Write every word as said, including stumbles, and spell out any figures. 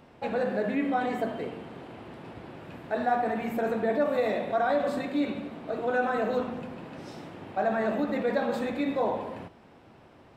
मदद नबी भी पा नहीं सकते। अल्लाह के नबी सल्लल्लाहु अलैहि वसल्लम बैठे हुए हैं और आए मुशरिकीन और उलमा यहूद उलमा यहूद ने भेजा मुशरिकीन को